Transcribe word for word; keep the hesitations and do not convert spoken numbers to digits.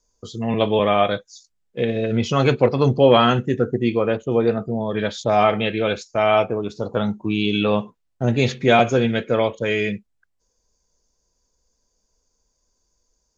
forse non lavorare. Eh, mi sono anche portato un po' avanti perché dico adesso voglio un attimo rilassarmi, arriva l'estate, voglio stare tranquillo. Anche in spiaggia mi metterò, sai,